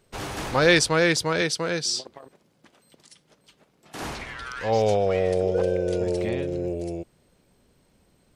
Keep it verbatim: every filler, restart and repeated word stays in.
My ace, my ace, my ace, my ace. Oh. Again.